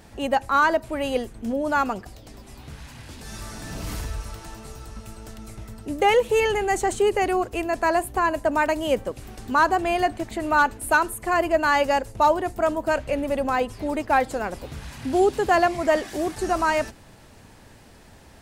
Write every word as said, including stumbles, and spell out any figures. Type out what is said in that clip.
ഇത് ആലപ്പുഴയിൽ മൂന്നാം അംഗം. ഡൽഹിയിൽ നിന്ന് ശശി തരൂർ ഇന്ന് തലസ്ഥാനത്ത് മടങ്ങിയെത്തും. മതമേലധ്യക്ഷന്മാർ, സാംസ്കാരിക നായകർ, പൗരപ്രമുഖർ എന്നിവരുമായി കൂടിക്കാഴ്ച നടത്തും. ബൂത്ത് തലം മുതൽ ഊർജിതമായ